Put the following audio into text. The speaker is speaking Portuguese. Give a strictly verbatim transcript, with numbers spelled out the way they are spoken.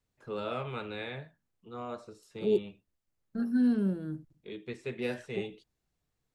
Clama, né? Nossa, O, sim. uhum. Eu percebi assim.